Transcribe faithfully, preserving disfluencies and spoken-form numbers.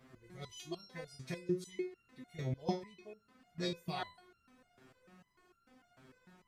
Because Schmuck has a tendency to kill more people than fire.